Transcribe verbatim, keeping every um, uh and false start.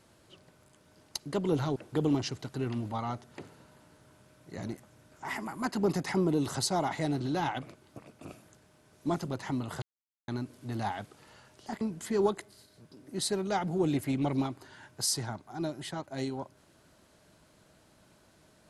قبل الهوا قبل ما نشوف تقرير المباراة، يعني ما تبغى تتحمل الخسارة أحيانا للاعب، ما تبغى تحمل الخسارة أحيانا للاعب، لكن في وقت يصير اللاعب هو اللي في مرمى السهام. أنا إشارة أيوة